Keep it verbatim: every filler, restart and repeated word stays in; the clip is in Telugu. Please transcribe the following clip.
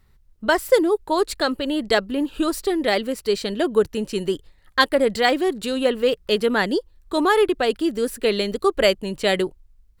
బస్సును coach company Dublin Houston railway స్టేషన్లో గుర్తించింది, అక్కడ డ్రైవర్ డ్యూయల్వే యజమాని కుమారుడిపైకి దూసుకెళ్లేందుకు ప్రయత్నించాడు.